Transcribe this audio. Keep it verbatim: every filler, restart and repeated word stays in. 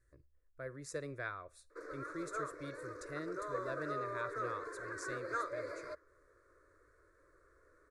by resetting valves, increased her speed from ten to eleven and a half knots on the same expenditure.